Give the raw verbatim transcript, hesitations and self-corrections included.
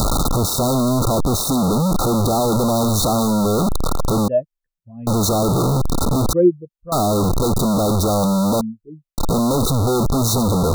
Verfangen hatte Sieben und galvanized iron work, the deck, fine as ivory, betrayed the pride taken by John Munby in making her presentable.